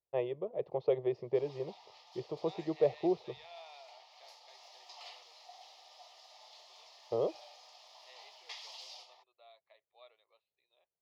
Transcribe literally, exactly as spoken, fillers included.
Parnaíba, aí tu consegue ver isso em Teresina. E se tu for seguir o percurso... Hã?